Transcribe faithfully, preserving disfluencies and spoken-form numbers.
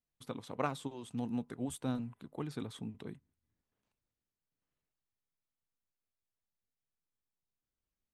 gustan los abrazos? ¿No, no te gustan? ¿Qué- ¿Cuál es el asunto ahí?